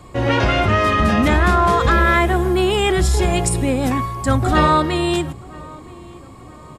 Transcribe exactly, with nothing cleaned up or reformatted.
Now I don't need a Shakespeare, don't call me